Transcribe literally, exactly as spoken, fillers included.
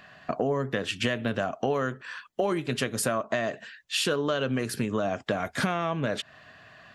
org. That's jegna dot org. Or you can check us out at shaletta makes me laugh dot com. That's